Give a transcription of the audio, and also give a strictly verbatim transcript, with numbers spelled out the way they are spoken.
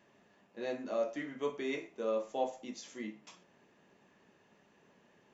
and then uh three people pay, the fourth eats free.